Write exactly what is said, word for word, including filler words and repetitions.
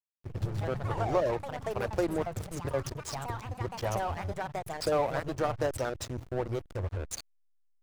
low, but I played more compared to the sound, so I had to drop that down to forty-eight kilohertz.